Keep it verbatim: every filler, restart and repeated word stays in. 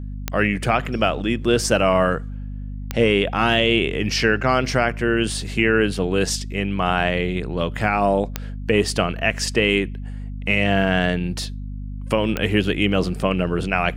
Are you talking about lead lists that are, hey, I insure contractors, here is a list in my locale based on X date, and phone, here's the emails and phone numbers, now I